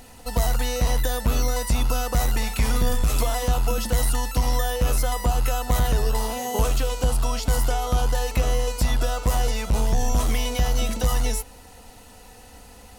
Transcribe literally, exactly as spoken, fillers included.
Барби, это было типа барбекю. Твоя почта сутулая, собака Mail.ru. Ой, что-то скучно стало, дай-ка я тебя поебу. Меня никто не...